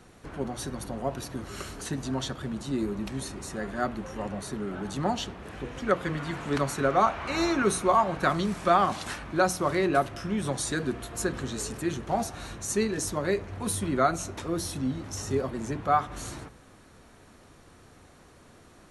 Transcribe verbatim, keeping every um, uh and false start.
pour danser dans cet endroit parce que c'est le dimanche après-midi et au début c'est agréable de pouvoir danser le, le dimanche. Donc tout l'après-midi vous pouvez danser là-bas et le soir on termine par la soirée la plus ancienne de toutes celles que j'ai citées je pense. C'est les soirées O'Sullivan's. O'Sully, c'est organisé par